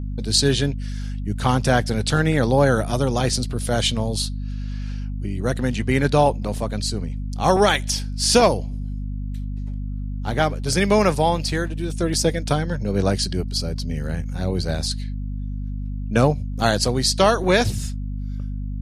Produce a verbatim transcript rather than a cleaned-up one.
a decision, you contact an attorney or lawyer or other licensed professionals. We recommend you be an adult and don't fucking sue me. All right. So, I got. Does anyone want to volunteer to do the thirty second timer? Nobody likes to do it besides me, right? I always ask. No? All right. So we start with